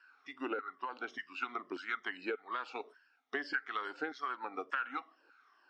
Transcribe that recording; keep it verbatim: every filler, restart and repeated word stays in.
y la eventual destitución del presidente Guillermo Lasso, pese a que la defensa del mandatario